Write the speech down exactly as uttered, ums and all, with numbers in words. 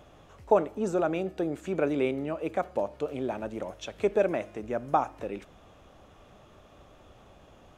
con isolamento in fibra di legno e cappotto in lana di roccia, che permette di abbattere il